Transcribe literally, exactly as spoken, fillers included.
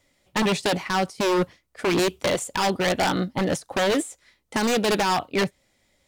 understood how to create this algorithm and this quiz. Tell me a bit about your